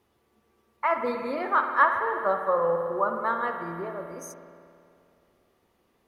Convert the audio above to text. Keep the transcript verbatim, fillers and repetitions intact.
Ad iliɣ axir d afrux, wamma ad iliɣ d isem.